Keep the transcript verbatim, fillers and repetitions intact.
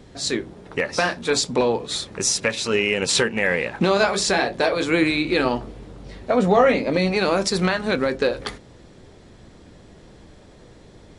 Suit. Yes. That just blows. Especially in a certain area. No, that was sad. That was really, you know, that was worrying. I mean, you know, that's his manhood right there.